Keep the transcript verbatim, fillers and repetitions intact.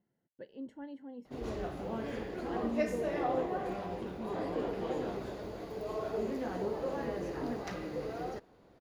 But in twenty twenty-three, there's a lot of